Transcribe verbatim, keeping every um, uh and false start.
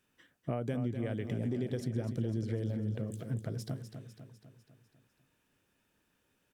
uh, than the reality. And the latest example is Israel and, uh, and Palestine.